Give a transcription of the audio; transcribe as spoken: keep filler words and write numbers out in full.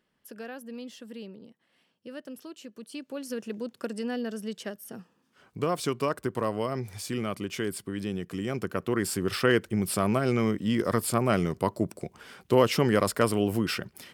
гораздо меньше времени. И в этом случае пути пользователя будут кардинально различаться. Да, все так, ты права. Сильно отличается поведение клиента, который совершает эмоциональную и рациональную покупку. То, о чем я рассказывал выше.